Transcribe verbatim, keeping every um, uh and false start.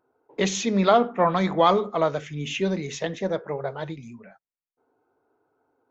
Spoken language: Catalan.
És similar però no igual a la definició de llicència de programari lliure.